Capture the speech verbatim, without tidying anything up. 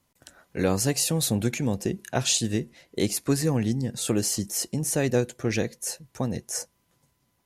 Leurs actions sont documentées, archivées et exposées en ligne sur le site inside out project point net.